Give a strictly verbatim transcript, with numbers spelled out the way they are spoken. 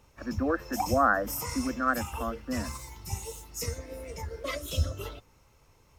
Had the door stood wide, he would not have caused in.